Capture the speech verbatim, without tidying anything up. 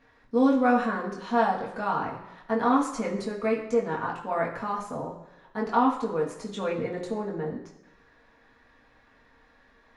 Lord Rohand heard of Guy, and asked him to a great dinner at Warwick Castle, and afterwards to join in a tournament.